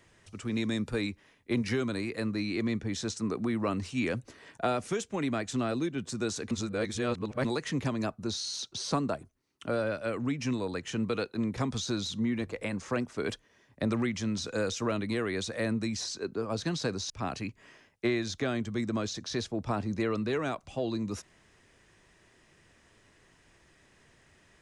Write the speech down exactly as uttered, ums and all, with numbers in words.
between the M M P in Germany and the M M P system that we run here. Uh, first point he makes, and I alluded to this, an election coming up this Sunday, uh, a regional election, but it encompasses Munich and Frankfurt and the region's uh, surrounding areas. And the, uh, I was going to say this party is going to be the most successful party there, and they're out polling the